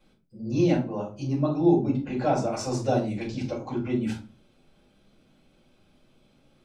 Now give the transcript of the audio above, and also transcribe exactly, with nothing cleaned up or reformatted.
Не было и не могло быть приказа о создании каких-то укреплений в